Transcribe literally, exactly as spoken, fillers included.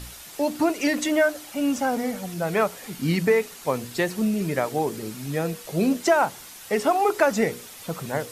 오픈 일 주년 행사를 한다며 이백 번째 손님이라고 내면 공짜의 선물까지. 저 그날